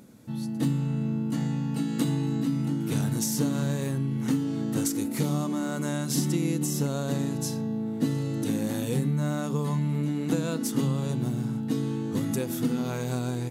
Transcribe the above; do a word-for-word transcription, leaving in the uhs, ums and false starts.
Kann es sein, dass gekommen ist die Zeit der Erinnerung, der Träume und der Freiheit?